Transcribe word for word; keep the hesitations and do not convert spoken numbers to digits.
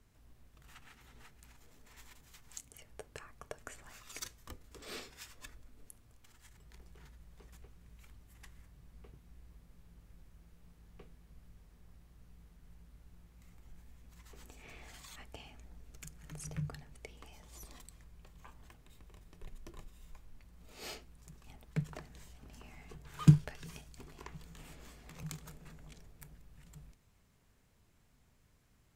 See what the back looks like. Okay, let's take one of these and put them in here. Put it in here.